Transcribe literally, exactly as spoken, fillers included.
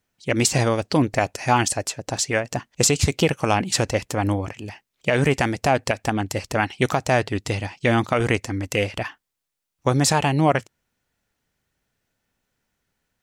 ja missä he voivat tuntea, että he ansaitsevat asioita, ja siksi kirkolla on iso tehtävä nuorille. Ja yritämme täyttää tämän tehtävän, joka täytyy tehdä ja jonka yritämme tehdä. Voimme saada nuoret